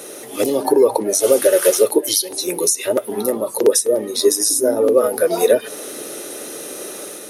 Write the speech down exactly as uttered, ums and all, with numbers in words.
Abanyamakuru bakomeza bagaragaza ko izo ngingo zihana umunyamakuru wasebanije zizababangamira